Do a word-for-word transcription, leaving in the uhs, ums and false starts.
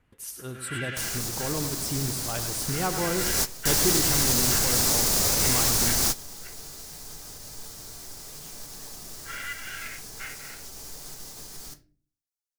Jetzt äh, zuletzt mit Gollum bzw. Smeargol. Natürlich haben wir in den Folgen auch immer ein bisschen.